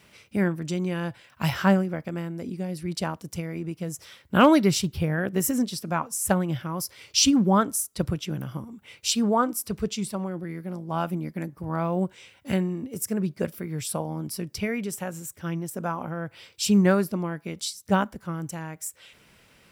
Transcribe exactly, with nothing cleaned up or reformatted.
here in Virginia, I highly recommend that you guys reach out to Terry, because not only does she care, this isn't just about selling a house. She wants to put you in a home. She wants to put you somewhere where you're going to love and you're going to grow, and it's going to be good for your soul. And so Terry just has this kindness about her. She knows the market. She's got the contacts.